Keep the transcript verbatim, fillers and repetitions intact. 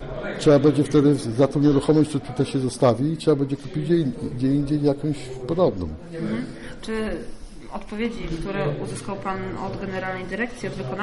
Trzeba będzie wtedy za tą nieruchomość, która tutaj się zostawi, trzeba będzie kupić gdzie, gdzie indziej jakąś podobną. Mhm. Czy odpowiedzi, które uzyskał Pan od Generalnej Dyrekcji, od wykonawcy